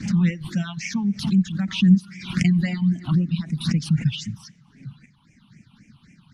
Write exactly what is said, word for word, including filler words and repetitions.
with uh, short introductions, and then I will be happy to take some questions.